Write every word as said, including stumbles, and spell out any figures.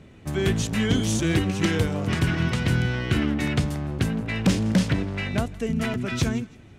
It's music, yeah. Nothing ever changed.